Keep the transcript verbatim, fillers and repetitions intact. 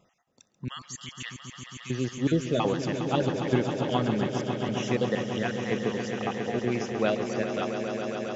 Moms uses little flowers and other beautiful ornaments to ensure that their tables are always well set up.